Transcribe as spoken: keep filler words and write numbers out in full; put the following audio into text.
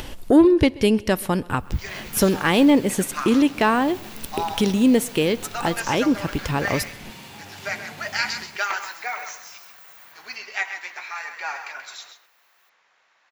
unbedingt davon ab. Zum einen ist es illegal, geliehenes Geld als Eigenkapital auszugeben.